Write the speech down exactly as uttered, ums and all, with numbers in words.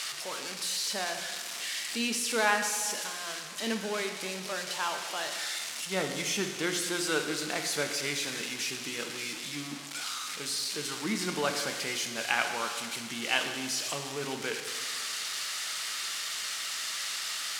important to de-stress um, and avoid being burnt out. But yeah, you should. There's there's a there's an expectation that you should be at least you. There's there's a reasonable expectation that at work you can be at least a little bit